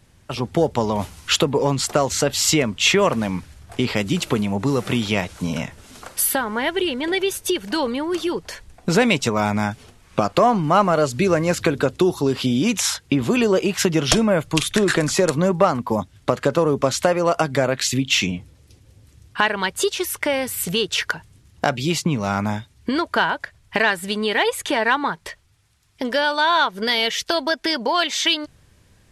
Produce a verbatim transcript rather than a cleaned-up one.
по полу, чтобы он стал совсем черным, и ходить по нему было приятнее. Самое время навести в доме уют, заметила она. Потом мама разбила несколько тухлых яиц и вылила их содержимое в пустую консервную банку, под которую поставила огарок свечи. Ароматическая свечка, объяснила она. Ну как, разве не райский аромат? Главное, чтобы ты больше...